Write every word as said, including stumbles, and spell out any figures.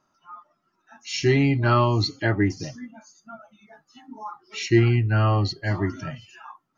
She knows everything. She knows everything.